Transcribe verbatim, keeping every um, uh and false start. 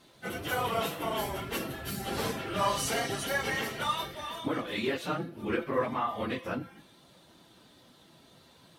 Bueno, egia esan, gure programa honetan